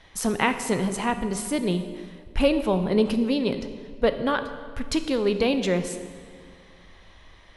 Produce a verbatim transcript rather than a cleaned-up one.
Some accident has happened to Sydney, painful and inconvenient, but not particularly dangerous.